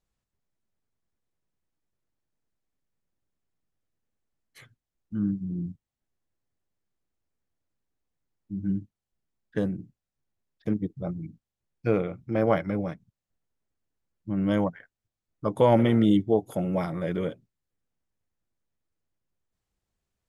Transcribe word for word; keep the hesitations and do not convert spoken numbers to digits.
อืมอืมเช่นเช่นผิดวันเออไม่ไหวไม่ไหวมันไม่ไหวแล้วก็ไม่มีพวกของหวานอะไรด้วย